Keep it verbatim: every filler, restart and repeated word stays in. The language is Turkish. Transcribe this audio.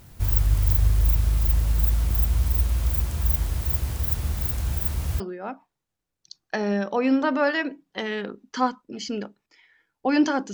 oluyor. Ee, oyunda böyle e, taht şimdi oyun tahtası